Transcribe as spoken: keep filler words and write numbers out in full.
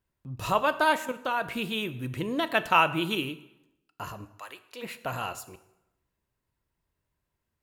भवता श्रुताभिः विभिन्नकथाभिः अहं परिक्लिष्टः अस्मि।